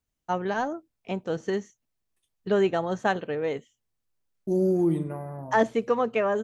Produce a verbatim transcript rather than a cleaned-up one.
hablado, entonces lo digamos al revés. Uy, no. Así como que vas